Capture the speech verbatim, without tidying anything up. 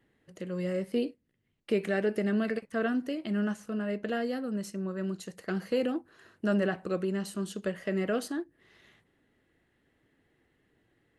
te lo voy a decir, que claro, tenemos el restaurante en una zona de playa donde se mueve mucho extranjero, donde las propinas son súper generosas.